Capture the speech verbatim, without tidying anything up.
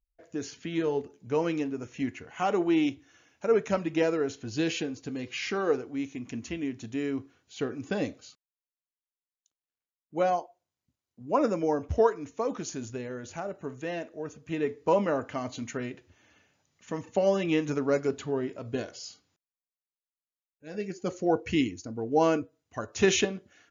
this field going into the future? How do we how do we come together as physicians to make sure that we can continue to do certain things? Well, one of the more important focuses there is how to prevent orthopedic bone marrow concentrate from falling into the regulatory abyss. And I think it's the four P's. Number one, partition.